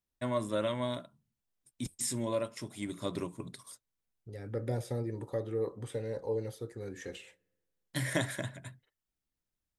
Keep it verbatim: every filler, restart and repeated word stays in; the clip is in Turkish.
Yapamazlar ama isim olarak çok iyi bir kadro kurduk. Yani ben, ben sana diyeyim bu kadro bu sene oynasa küme düşer.